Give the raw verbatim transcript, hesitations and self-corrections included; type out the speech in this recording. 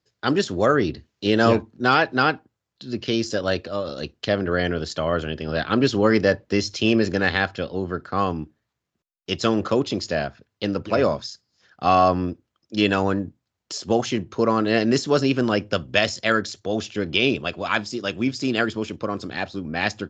I'm just worried, you know, yeah. not not the case that like uh, like Kevin Durant or the Stars or anything like that. I'm just worried that this team is going to have to overcome its own coaching staff in the playoffs. Yeah. Um, you know, and Spoelstra put on, and this wasn't even like the best Eric Spoelstra game. Like, well, I've seen, like we've seen Eric Spoelstra put on some absolute master